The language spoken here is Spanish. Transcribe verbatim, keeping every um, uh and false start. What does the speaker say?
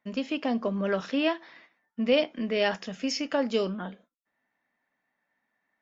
Científica en Cosmología de The Astrophysical Journal.